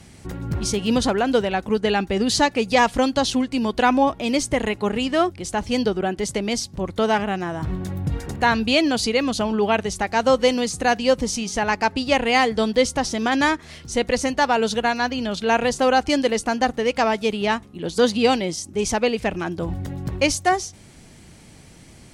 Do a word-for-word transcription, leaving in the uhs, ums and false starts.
Y seguimos hablando de la Cruz de Lampedusa, que ya afronta su último tramo en este recorrido que está haciendo durante este mes por toda Granada. También nos iremos a un lugar destacado de nuestra diócesis, a la Capilla Real, donde esta semana se presentaba a los granadinos la restauración del estandarte de caballería y los dos guiones de Isabel y Fernando. Estas